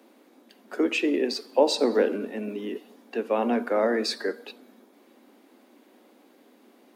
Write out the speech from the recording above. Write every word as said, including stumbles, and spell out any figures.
Kuchi is also written in the Devanagari script.